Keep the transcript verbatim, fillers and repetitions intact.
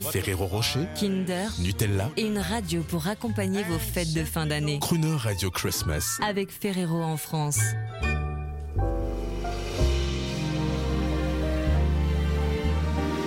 Ferrero Rocher, Kinder, Nutella et une radio pour accompagner vos fêtes de fin d'année. Crooner Radio Christmas avec Ferrero en France.